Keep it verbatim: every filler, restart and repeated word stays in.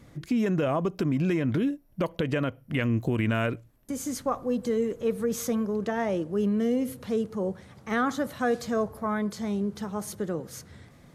எந்த ஆபத்தும் இல்லை என்று டாக்டர் ஜனட் யங் கூறினார். This is what we do every single day. We move people out of hotel quarantine to hospitals.